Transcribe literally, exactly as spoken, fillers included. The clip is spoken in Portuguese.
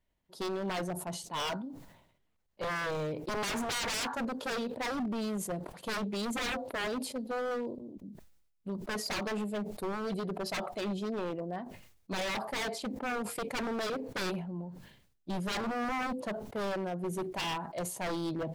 pouquinho mais afastado. É, e mais barata do que ir para Ibiza, porque Ibiza é o point do, do pessoal da juventude, do pessoal que tem dinheiro, né? Maiorca é tipo, fica no meio termo. E vale muito a pena visitar essa ilha,